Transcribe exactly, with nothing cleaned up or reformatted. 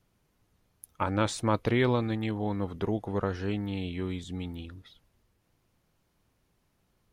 Она смотрела на него, но вдруг выражение ее изменилось.